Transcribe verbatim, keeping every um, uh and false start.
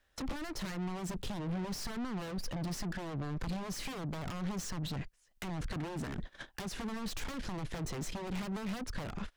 Once upon a time there was a king who was so morose and disagreeable that he was feared by all his subjects, and with good reason, as for the most trifling offences he would have their heads cut off.